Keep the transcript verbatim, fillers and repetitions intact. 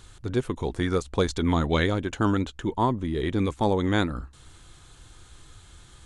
The difficulty thus placed in my way I determined to obviate in the following manner.